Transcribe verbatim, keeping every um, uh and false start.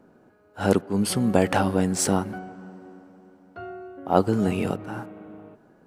हर गुमसुम बैठा हुआ इंसान पागल नहीं होता।